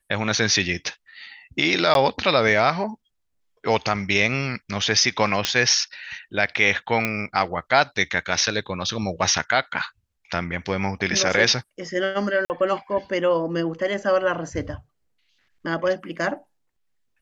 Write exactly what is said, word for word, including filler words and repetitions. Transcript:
Es una sencillita. Y la otra, la de ajo, o también, no sé si conoces la que es con aguacate, que acá se le conoce como guasacaca. También podemos No utilizar sé, esa. ese nombre no lo conozco, pero me gustaría saber la receta. ¿Me la puedes explicar?